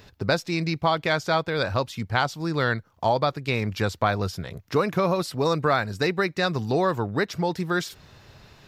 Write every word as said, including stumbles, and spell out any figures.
the best D and D podcast out there that helps you passively learn all about the game just by listening. Join co-hosts Will and Brian as they break down the lore of a rich multiverse